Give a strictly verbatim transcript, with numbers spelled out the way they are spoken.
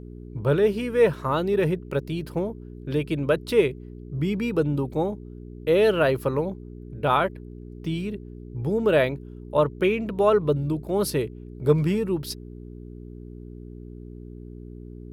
भले ही वे हानिरहित प्रतीत हों, लेकिन बच्चे बीबी बंदूकों, एयर राइफ़लों, डार्ट, तीर, बूमरैंग और पेंटबॉल बंदूकों से गंभीर रूप से